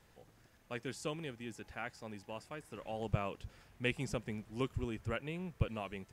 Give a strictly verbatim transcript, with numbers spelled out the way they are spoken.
Like, there's so many of these attacks on these boss fights that are all about making something look really threatening, but not being